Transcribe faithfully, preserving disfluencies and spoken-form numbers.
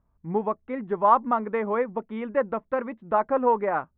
ਮੁਵੱਕਿਲ ਜਵਾਬ ਮੰਗਦੇ ਹੋਏ ਵਕੀਲ ਦੇ ਦਫ਼ਤਰ ਵਿੱਚ ਦਾਖਲ ਹੋ ਗਿਆ।